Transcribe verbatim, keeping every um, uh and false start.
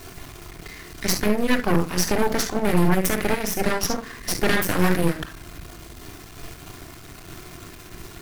Espainiako azken hauteskundeen emaitzak ere ez dira oso esperantzagarriak.